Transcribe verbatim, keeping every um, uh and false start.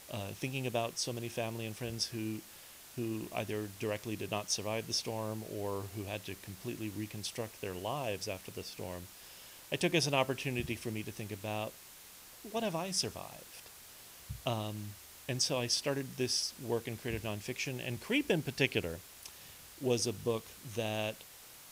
uh, thinking about so many family and friends who who either directly did not survive the storm or who had to completely reconstruct their lives after the storm, I took as an opportunity for me to think about, what have I survived? Um, and so I started this work in creative nonfiction, and Creep in particular was a book that